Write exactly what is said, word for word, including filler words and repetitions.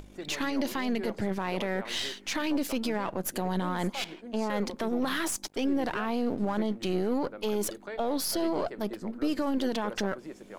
trying to find a good provider, trying to figure out what's going on. And the last thing that I want to do is also like be going to the doctor